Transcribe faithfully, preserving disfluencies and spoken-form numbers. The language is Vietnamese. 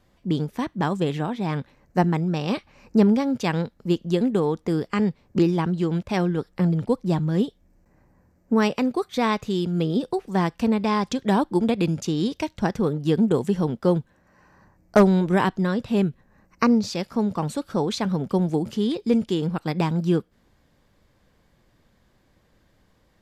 biện pháp bảo vệ rõ ràng và mạnh mẽ nhằm ngăn chặn việc dẫn độ từ Anh bị lạm dụng theo luật an ninh quốc gia mới. Ngoài Anh Quốc ra thì Mỹ, Úc và Canada trước đó cũng đã đình chỉ các thỏa thuận dẫn độ với Hồng Kông. Ông Raab nói thêm, Anh sẽ không còn xuất khẩu sang Hồng Kông vũ khí, linh kiện hoặc là đạn dược.